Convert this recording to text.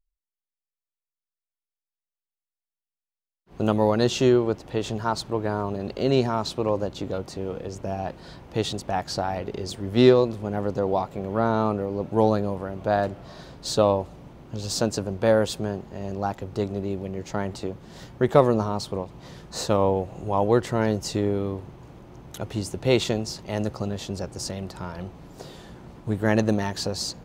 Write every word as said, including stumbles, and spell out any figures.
The number one issue with the patient hospital gown in any hospital that you go to is that patient's backside is revealed whenever they're walking around or rolling over in bed. So there's a sense of embarrassment and lack of dignity when you're trying to recover in the hospital. So while we're trying to appease the patients and the clinicians at the same time, we granted them access